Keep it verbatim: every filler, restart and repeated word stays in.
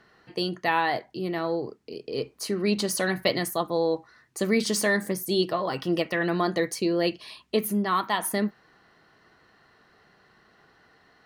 I think that, you know, it, to reach a certain fitness level, to reach a certain physique, oh, I can get there in a month or two. Like, it's not that simple.